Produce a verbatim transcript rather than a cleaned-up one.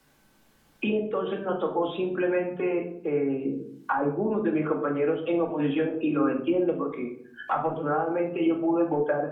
Y entonces nos tocó simplemente eh, algunos de mis compañeros en oposición, y lo entiendo porque afortunadamente yo pude votar